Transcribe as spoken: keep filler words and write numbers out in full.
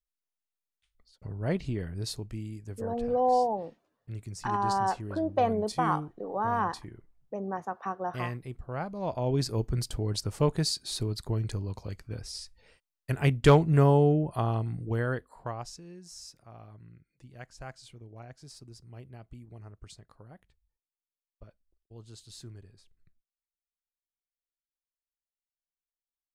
So right here, this will be the vertex. โล่ง and you can see the distance here is one, two, one, two. เป็นมาสักพักแล้วค่ะ And a parabola always opens towards the focus, so it's going to look like this. And I don't know um, where it crosses um, the x-axis or the y-axis, so this might not be one hundred percent correct, but we'll just assume it is.